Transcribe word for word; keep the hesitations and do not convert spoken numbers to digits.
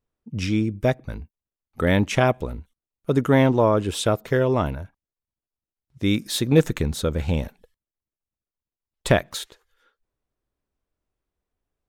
G. Beckman, Grand Chaplain of the Grand Lodge of South Carolina. The significance of a hand. Text.